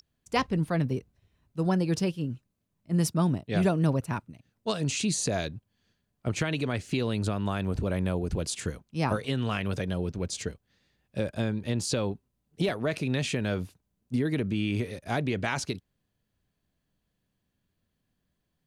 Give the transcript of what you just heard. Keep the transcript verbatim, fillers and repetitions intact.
step in front of the the one that you're taking in this moment. Yeah. You don't know what's happening. Well, and she said, I'm trying to get my feelings on line with what I know with what's true. Yeah. Or in line with I know with what's true. Uh, um, and so, yeah, recognition of you're going to be, I'd be a basket